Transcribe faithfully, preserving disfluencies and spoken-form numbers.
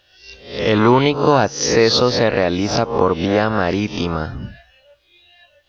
El único acceso se realiza por vía marítima.